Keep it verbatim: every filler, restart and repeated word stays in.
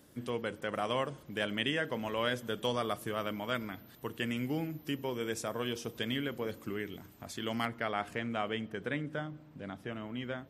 vertebrador de Almería, como lo es de todas las ciudades modernas, porque ningún tipo de desarrollo sostenible puede excluirla. Así lo marca la Agenda veinte treinta de Naciones Unidas